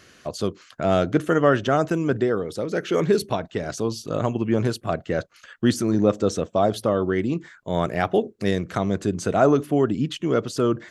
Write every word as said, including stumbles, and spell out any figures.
So a uh, good friend of ours, Jonathan Medeiros, I was actually on his podcast. I was uh, humbled to be on his podcast. Recently left us a five-star rating on Apple and commented and said, I look forward to each new episode